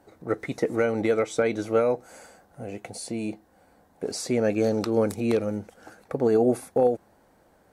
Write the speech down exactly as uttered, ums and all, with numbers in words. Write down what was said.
repeat it round the other side as well. As you can see, the same again going here on probably all, all